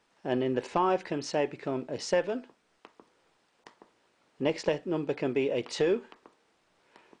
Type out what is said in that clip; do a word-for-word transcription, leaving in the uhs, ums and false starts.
and then the five can say become a seven. The next number can be a two,